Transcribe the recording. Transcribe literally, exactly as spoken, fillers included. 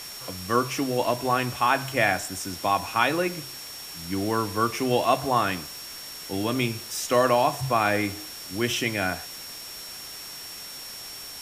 a virtual upline podcast. This is Bob Heilig, your virtual upline. Well, let me start off by wishing a